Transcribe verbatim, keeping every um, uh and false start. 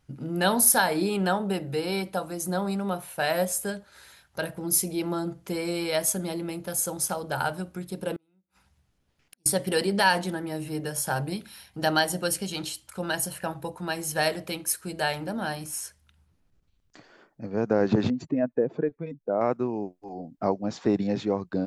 não sair, não beber, talvez não ir numa festa para conseguir manter essa minha alimentação saudável, porque para isso é prioridade na minha vida, sabe? Ainda mais depois que a gente começa a ficar um pouco mais velho, tem que se cuidar ainda mais. É verdade. A gente tem até frequentado algumas feirinhas de orgânicos